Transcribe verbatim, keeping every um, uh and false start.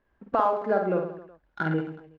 पावस लागलो आनी